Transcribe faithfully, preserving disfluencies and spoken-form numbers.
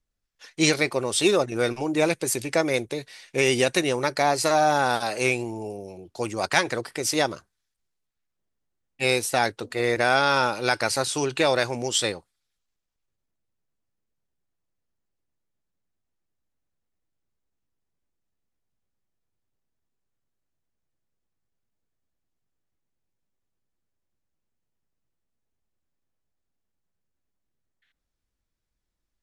y reconocido a nivel mundial específicamente. Ella tenía una casa en Coyoacán, creo que es que se llama. Exacto, que era la Casa Azul, que ahora es un museo.